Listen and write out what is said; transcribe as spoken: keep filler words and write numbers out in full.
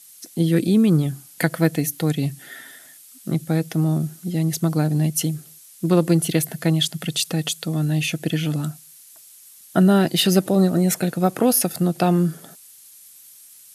её имени, как в этой истории, и поэтому я не смогла её найти. Было бы интересно, конечно, прочитать, что она ещё пережила. Она ещё заполнила несколько вопросов, но там